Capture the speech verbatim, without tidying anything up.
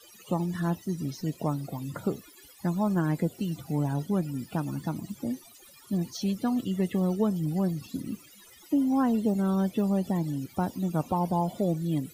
装他自己是观光客，然后拿一个地图来问你干嘛干嘛的。那其中一个就会问你问题，另外一个呢就会在你包那个包包后面